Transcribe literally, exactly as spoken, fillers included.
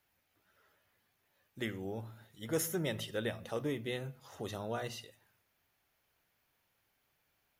例如，一个四面体的两条对边互相歪斜。